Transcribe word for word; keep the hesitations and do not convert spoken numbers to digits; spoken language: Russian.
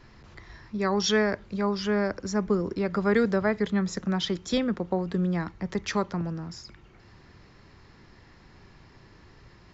Я уже, я уже забыл. Я говорю, давай вернемся к нашей теме по поводу меня. Это что там у нас?